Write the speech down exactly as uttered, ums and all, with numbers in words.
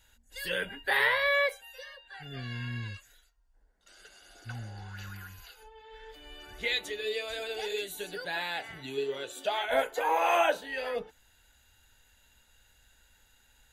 Super fast! Get to the super fast! You will start a toss!